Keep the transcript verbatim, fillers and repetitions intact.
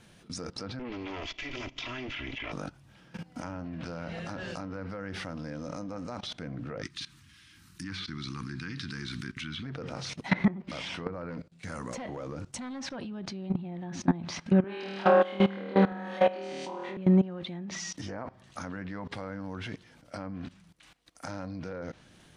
that, that in the North people have time for each other, and uh, and, and they're very friendly, and, and that's been great. Yesterday was a lovely day. Today's a bit drizzly, but that's that's good. I don't care about T- the weather. Tell us what you were doing here last night. You were reading poetry in the audience. Yeah, I read your poem, Audrey, um, and. Uh,